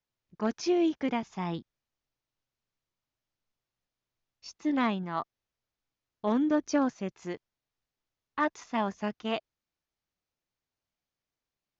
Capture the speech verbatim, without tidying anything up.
ご注意ください。室内の温度調節、暑さを避け、